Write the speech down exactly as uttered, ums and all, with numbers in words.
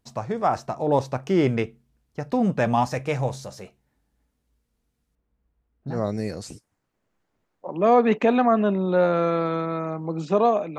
hyvästä olosta kiinni ja tuntemaan se kehossasi. يعني أصلا والله هو بيتكلم عن المجزرة